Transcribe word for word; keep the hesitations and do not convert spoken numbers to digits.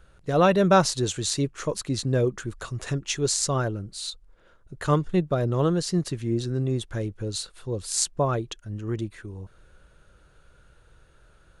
The Allied ambassadors received Trotsky's note with contemptuous silence, accompanied by anonymous interviews in the newspapers full of spite and ridicule.